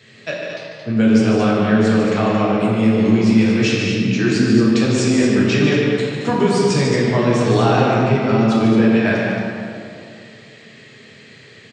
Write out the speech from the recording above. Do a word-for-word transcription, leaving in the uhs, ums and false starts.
Embed is now live in Arizona, Colorado, Indiana, Louisiana, Michigan, New Jersey, New York, Tennessee, and Virginia. For boosted same game parlays live in Cape Cod, WynnBET app.